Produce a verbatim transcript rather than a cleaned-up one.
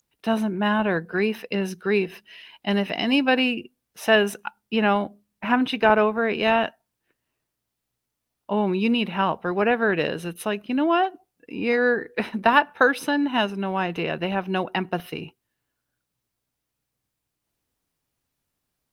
It doesn't matter. Grief is grief. And if anybody says, you know, haven't you got over it yet? Oh, you need help or whatever it is. It's like, you know what? You're that person has no idea. They have no empathy.